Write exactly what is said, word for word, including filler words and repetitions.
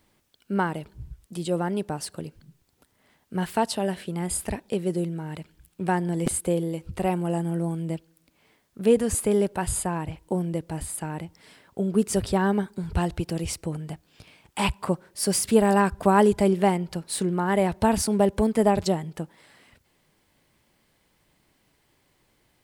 Mare di Giovanni Pascoli. M'affaccio alla finestra e vedo il mare. Vanno le stelle, tremolano l'onde. Vedo stelle passare, onde passare. Un guizzo chiama, un palpito risponde. Ecco, sospira l'acqua, alita il vento. Sul mare è apparso un bel ponte d'argento.